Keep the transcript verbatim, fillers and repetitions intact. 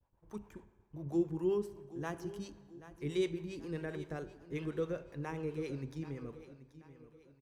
puccu ngu goobu rose laaciki e leeɓi ɗi ina naɗum tal e ngu doga nangege ina jiime makko